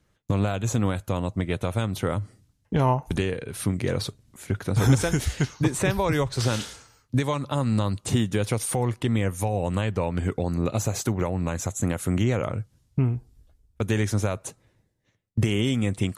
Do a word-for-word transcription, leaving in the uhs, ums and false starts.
De lärde sig nog ett och annat med G T A fem, tror jag. Ja. För det fungerar så fruktansvärt. Men sen, det, sen var det ju också sen, det var en annan tid. Jag tror att folk är mer vana idag med hur on, alltså stora online-satsningar fungerar. Mm. För det är liksom så att det är ingenting